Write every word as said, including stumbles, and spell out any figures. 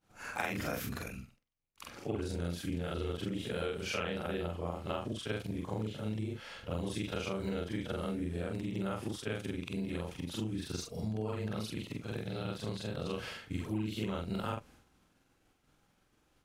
eingreifen können? Oh, das sind ganz viele. Also natürlich äh, schreien alle nach Nachwuchskräften, wie komme ich an die? Da muss ich, da schaue ich mir natürlich dann an, wie werben die die Nachwuchskräfte, wie gehen die auf die zu, wie ist das Onboarding ganz wichtig bei der Generation Z, also wie hole ich jemanden ab?